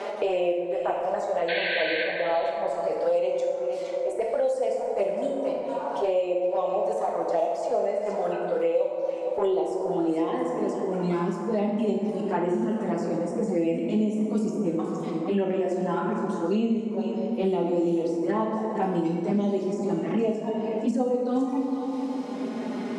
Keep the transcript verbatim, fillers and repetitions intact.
eh, del Pacto Nacional Integral de Cuidados como sujeto de derecho. Este proceso permite que podamos desarrollar acciones de monitoreo con las comunidades, que las comunidades puedan identificar esas alteraciones que se ven en este ecosistema, en lo relacionado al recurso hídrico, en la biodiversidad, también en temas de gestión de riesgo y sobre todo